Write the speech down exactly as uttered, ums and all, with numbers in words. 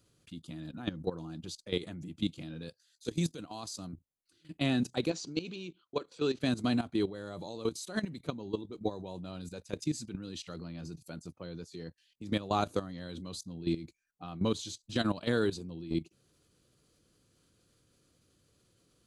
P candidate, not even borderline, just a M V P candidate. So he's been awesome. And I guess maybe what Philly fans might not be aware of, although it's starting to become a little bit more well-known, is that Tatis has been really struggling as a defensive player this year. He's made a lot of throwing errors, most in the league, um, most just general errors in the league.